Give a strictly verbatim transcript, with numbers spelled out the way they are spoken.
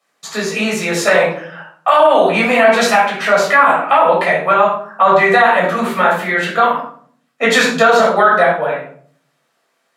It's as easy as saying, oh, you mean I just have to trust God? Oh, okay, well, I'll do that, and poof, my fears are gone. It just doesn't work that way.